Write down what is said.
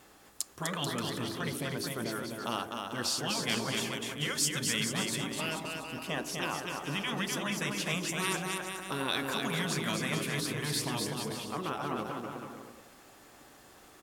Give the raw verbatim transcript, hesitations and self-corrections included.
Pringles was, was pretty famous for their uh, their slogan, which, which used to be "You can't stop." Did you know recently they changed that? Uh, a couple years ago, they introduced a new slogan. I'm not. I don't know.